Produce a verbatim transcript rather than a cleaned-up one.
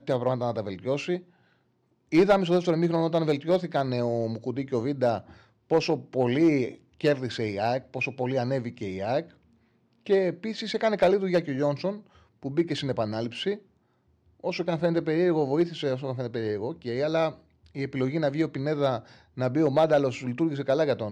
κάποια πράγματα να τα βελτιώσει. Είδαμε στο δεύτερο ημίχρονο όταν βελτιώθηκαν ο Μουκουντή και ο Βίντα πόσο πολύ κέρδισε η ΑΕΚ, πόσο πολύ ανέβηκε η ΑΕΚ. Και επίσης έκανε καλή δουλειά και ο Γιόνσον που μπήκε στην επανάληψη. Όσο και αν φαίνεται περίεργο, βοήθησε όσο και αν φαίνεται περίεργο. Okay, αλλά η επιλογή να βγει ο Πινέδα, να μπει ο Μάνταλος λειτουργήσε καλά για τον